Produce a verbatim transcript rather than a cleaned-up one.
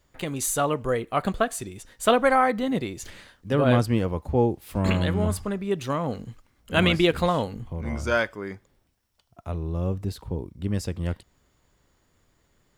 can we celebrate our complexities, celebrate our identities? That but reminds me of a quote from... Everyone wants to be a drone. I mean, be a clone. Hold on. Exactly. I love this quote. Give me a second, y'all.